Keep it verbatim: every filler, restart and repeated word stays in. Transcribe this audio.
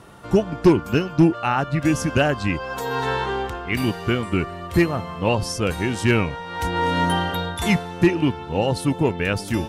contornando a adversidade e lutando pela nossa região e pelo nosso comércio